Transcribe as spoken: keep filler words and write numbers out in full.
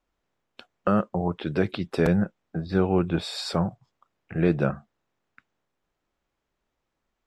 un route d'Aquitaine, zéro deux, cent Lesdins